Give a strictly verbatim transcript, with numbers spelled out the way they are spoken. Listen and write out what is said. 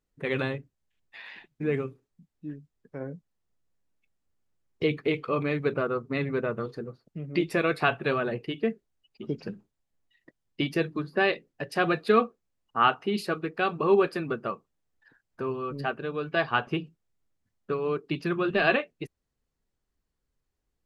तगड़ा है। देखो, जी। हाँ। एक एक और मैं भी बताता हूँ, मैं भी बताता हूँ, चलो। हम्म। टीचर और छात्र वाला है, ठीक है, ठीक है, ठीक है। चलो। टीचर पूछता है, अच्छा बच्चों, हाथी शब्द का बहुवचन बताओ। तो हम्म। छात्र बोलता है हाथी। तो टीचर बोलता है, अरे